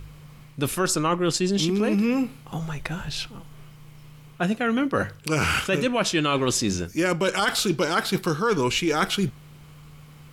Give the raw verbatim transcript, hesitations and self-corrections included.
The first inaugural season she played? Mm-hmm. Oh my gosh. I think I remember. I did watch the inaugural season. Yeah, but actually, but actually for her though, she actually